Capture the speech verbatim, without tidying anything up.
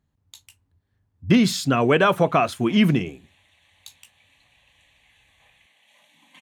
Dis na weather forecast for evening.